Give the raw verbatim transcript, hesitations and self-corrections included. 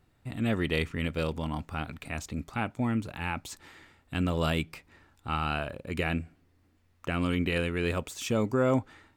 and every day, free and available on all podcasting platforms, apps, and the like. Uh, again, downloading daily really helps the show grow.